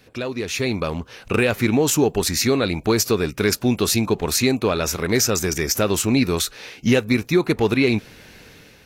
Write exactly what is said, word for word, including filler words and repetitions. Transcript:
Claudia Sheinbaum reafirmó su oposición al impuesto del tres punto cinco por ciento a las remesas desde Estados Unidos y advirtió que podría